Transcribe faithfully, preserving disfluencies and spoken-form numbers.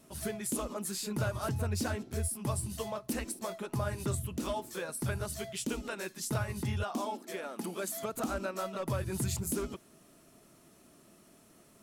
Finde ich, sollte man sich in deinem Alter nicht einpissen. Was ein dummer Text, man könnte meinen, dass du drauf wärst. Wenn das wirklich stimmt, dann hätte ich deinen Dealer auch gern. Du reißt Wörter aneinander, bei denen sich eine Silbe